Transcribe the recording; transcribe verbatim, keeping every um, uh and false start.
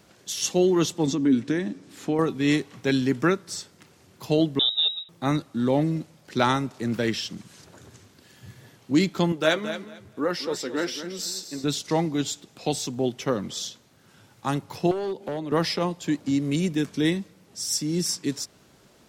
sole responsibility for the deliberate, cold-blooded and long-planned invasion. We condemn Russia's aggressions in the strongest possible terms and call on Russia to immediately cease its